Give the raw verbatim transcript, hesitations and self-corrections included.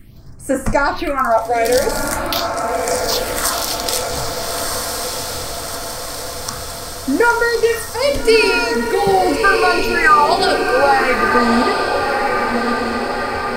Saskatchewan Roughriders. Number fifty, gold for Montreal, Greg Reed.